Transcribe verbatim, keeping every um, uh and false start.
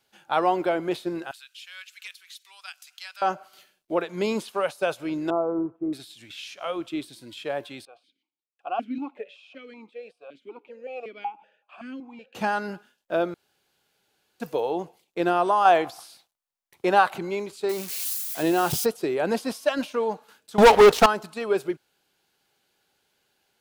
our ongoing mission as a church. We get to explore that together, what it means for us as we know Jesus, as we show Jesus and share Jesus. And as we look at showing Jesus, we're looking really about how we can um, be visible in our lives, in our community, and in our city. And this is central to what we're trying to do as we